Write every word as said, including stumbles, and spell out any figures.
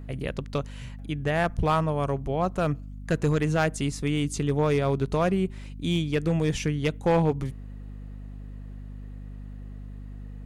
Тобто іде планова робота категоризації своєї цільової аудиторії, і я думаю, що якого б